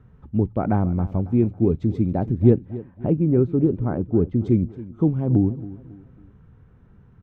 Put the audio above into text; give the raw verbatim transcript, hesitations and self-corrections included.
Một tọa đàm mà phóng viên của chương trình đã thực hiện. Hãy ghi nhớ số điện thoại của chương trình không hai bốn